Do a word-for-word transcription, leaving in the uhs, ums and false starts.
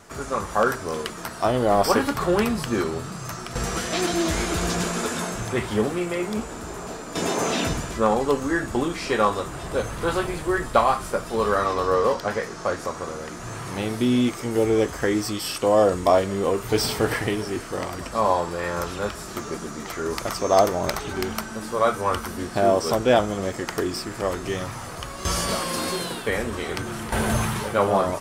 This is on hard mode. I don't know. What do the coins do? They heal me, maybe? No, the weird blue shit on the, the... There's like these weird dots that float around on the road. Oh, I got to buy something already. Maybe you can go to the Crazy Store and buy new outfits for Crazy Frog. Oh man, that's too good to be true. That's what I'd want it to do. That's what I'd want it to do too. Hell, someday I'm gonna make a Crazy Frog game. It's a fan game. I got one.